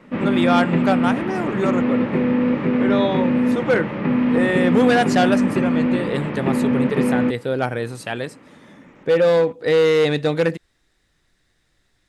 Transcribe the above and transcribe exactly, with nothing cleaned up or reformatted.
no le iba a dar nunca más y me devolvió recuerdo. Pero súper, eh, muy buena charla, sinceramente. Es un tema súper interesante esto de las redes sociales. Pero eh, me tengo que retirar.